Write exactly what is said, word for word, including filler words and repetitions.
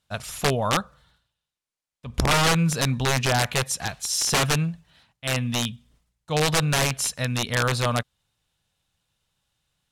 at four, the Bruins and Blue Jackets at seven, and the Golden Knights and the Arizona